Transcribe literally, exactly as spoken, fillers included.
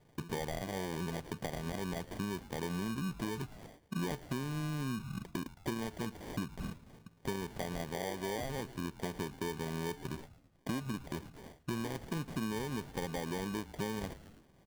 declarara uma separada nativas para o mundo inteiro, e assim tem acontecido. Tem o carnaval agora, que com certeza em outros públicos, e nós continuamos trabalhando com as